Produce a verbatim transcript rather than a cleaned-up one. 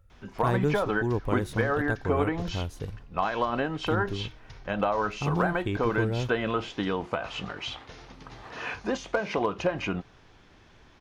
from each other with barrier coatings, nylon inserts, and our ceramic-coated stainless steel fasteners. This special attention